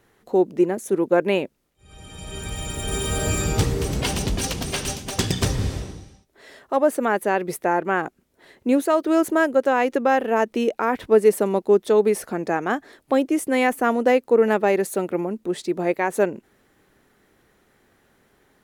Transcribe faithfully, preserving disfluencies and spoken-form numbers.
खोप दिन सुरु गर्ने। अब समाचार विस्तारमा। न्यू साउथ वेल्समा गत आइतबार राति आठ बजेसम्मको चौबिस घण्टामा पैंतिस नयाँ सामुदायिक कोरोना भाइरस संक्रमण पुष्टि भएका छन्।